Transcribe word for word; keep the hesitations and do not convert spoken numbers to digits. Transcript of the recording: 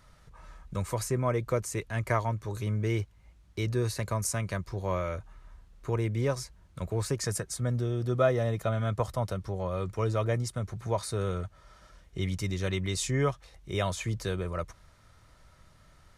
Donc forcément les cotes c'est un virgule quarante pour Green Bay et deux virgule cinquante-cinq hein, pour, euh, pour les Bears. Donc on sait que cette semaine de, de bye elle est quand même importante hein, pour, euh, pour les organismes hein, pour pouvoir se, éviter déjà les blessures et ensuite ben, voilà,